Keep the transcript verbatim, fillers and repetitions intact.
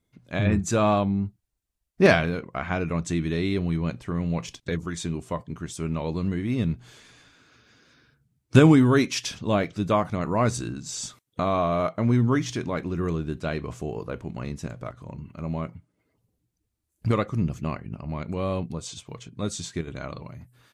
And, mm. um, yeah, I had it on D V D and we went through and watched every single fucking Christopher Nolan movie. And then we reached, like, The Dark Knight Rises. Uh, and we reached it, like, literally the day before they put my internet back on. And I'm like, but I couldn't have known. I'm like, well, let's just watch it. Let's just get it out of the way.